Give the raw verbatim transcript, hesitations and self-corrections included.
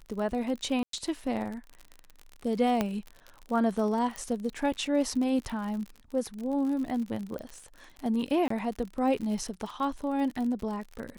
The weather had changed to fair. The day, one of the last of the treacherous Maytime, was warm and windless, and the air had the brightness of the hawthorn and the blackbird.